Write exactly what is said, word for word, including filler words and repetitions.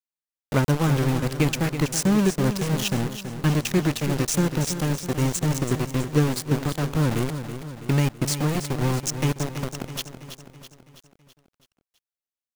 rather wondering that he attracted so little attention, and attributing the circumstance to the insensibility of those who got up early, he made his way towards A's cottage.